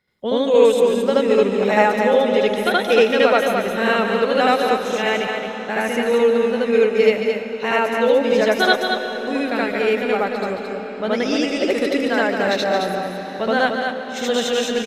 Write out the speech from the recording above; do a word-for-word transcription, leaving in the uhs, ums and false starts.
Onun doğrusunu uzunlamıyorum diye hayatında olmayacak insan keyfine baksın. Ha burada da laf sokmuş yani. Ben seni doğru uzunlamıyorum diye hayatında olmayacaksan buyur kanka keyfine bak diyor. Bana iyi günde kötü günde arkadaşlar. Bana şuna şuna şuna